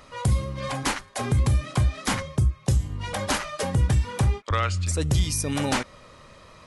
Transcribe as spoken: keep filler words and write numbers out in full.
Прости. Садись со мной.